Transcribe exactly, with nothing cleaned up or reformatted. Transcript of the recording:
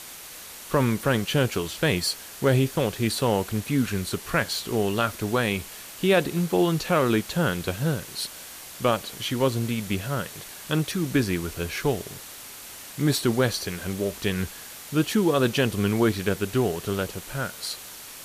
From Frank Churchill's face, where he thought he saw confusion suppressed or laughed away, he had involuntarily turned to hers, but she was indeed behind, and too busy with her shawl. Mister Weston had walked in. The two other gentlemen waited at the door to let her pass.